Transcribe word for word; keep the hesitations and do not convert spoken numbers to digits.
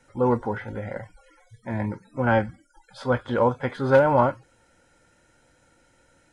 lower portion of the hair. And when I've selected all the pixels that I want,